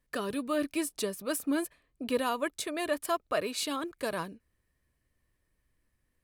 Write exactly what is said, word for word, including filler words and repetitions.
کارٕبار کس جذبس منٛز گراوٹ چھ مےٚ رژھاہ پریشان کران۔